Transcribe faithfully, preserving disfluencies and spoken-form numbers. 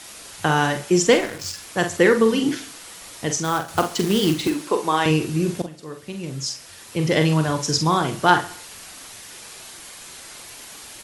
uh, is theirs. That's their belief. It's not up to me to put my viewpoints or opinions into anyone else's mind. But